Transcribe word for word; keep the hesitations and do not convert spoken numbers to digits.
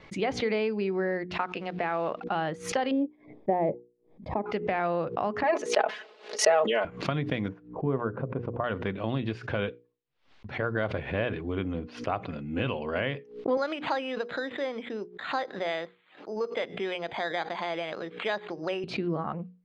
Yesterday, we were talking about a study that talked about all kinds of stuff. So yeah, funny thing is, whoever cut this apart, if they'd only just cut it a paragraph ahead, it wouldn't have stopped in the middle, right? Well, let me tell you, the person who cut this looked at doing a paragraph ahead, and it was just way too long.